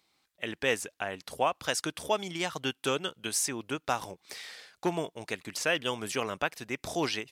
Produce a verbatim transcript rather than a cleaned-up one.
Elle pèse à elle trois presque trois milliards de tonnes de C O deux par an. Comment on calcule ça ? Eh bien, on mesure l'impact des projets